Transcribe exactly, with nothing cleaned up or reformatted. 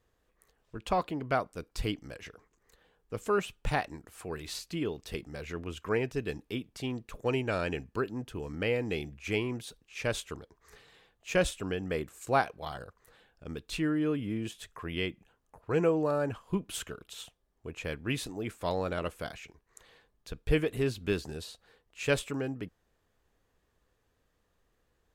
We're talking about the tape measure. The first patent for a steel tape measure was granted in eighteen twenty-nine in Britain to a man named James Chesterman. Chesterman made flat wire, a material used to create crinoline hoop skirts, which had recently fallen out of fashion. To pivot his business, Chesterman began